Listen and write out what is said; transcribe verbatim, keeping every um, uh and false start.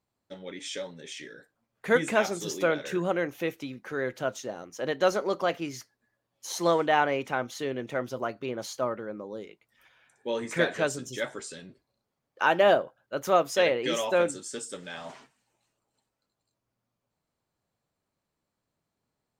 than what he's shown this year. Kirk he's Cousins has thrown better. two hundred fifty career touchdowns, and it doesn't look like he's slowing down anytime soon in terms of like being a starter in the league. Well, he's Kirk got Cousins Justin Jefferson. I know. That's what I'm saying. Good he's offensive thrown... system now.